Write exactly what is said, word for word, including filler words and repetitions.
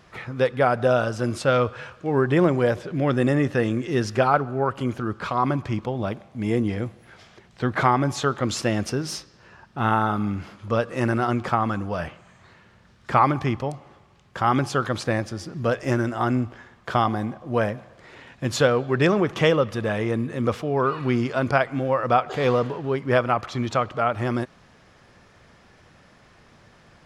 that God does. And so what we're dealing with more than anything is God working through common people like me and you, through common circumstances, um, but in an uncommon way. Common people, common circumstances, but in an uncommon way. And so we're dealing with Caleb today, and, and before we unpack more about Caleb, we, we have an opportunity to talk about him.